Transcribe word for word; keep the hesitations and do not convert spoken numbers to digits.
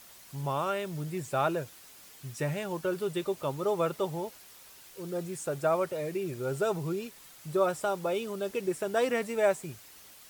मां ऐं मुंहिंजी ज़ाल जंहिं होटल जो जेको कमिरो वरितो हो, उन जी सजावट अहिड़ी गज़ब हुई, जो असां ॿई हुन खे ॾिसंदा ई रहिजी वियासीं।